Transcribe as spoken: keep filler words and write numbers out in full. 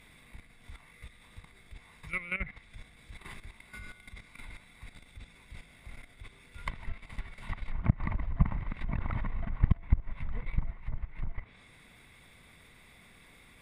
He's over there.